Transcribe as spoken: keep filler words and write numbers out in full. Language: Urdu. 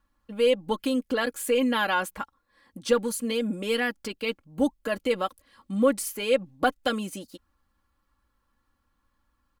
ریلوے بکنگ کلرک سے ناراض تھا جب اس نے میرا ٹکٹ بک کرتے وقت مجھ سے بدتمیزی کی۔